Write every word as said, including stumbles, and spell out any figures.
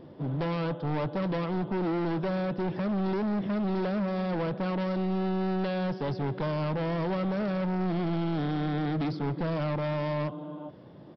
وتضع كل ذات حمل حملها وترى الناس سكارى وما هم بسكارى